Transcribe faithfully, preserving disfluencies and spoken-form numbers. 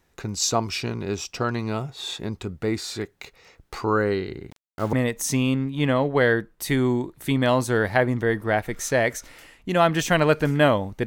Consumption is turning us into basic prey. A minute scene, you know, where two females are having very graphic sex. You know, I'm just trying to let them know that